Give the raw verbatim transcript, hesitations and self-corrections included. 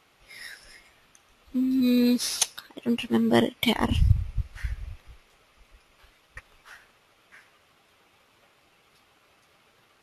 Mm, I don't remember it here.